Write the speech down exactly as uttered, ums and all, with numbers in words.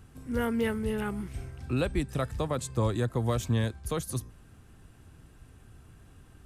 Miam, miam, miam. Lepiej traktować to jako właśnie coś, co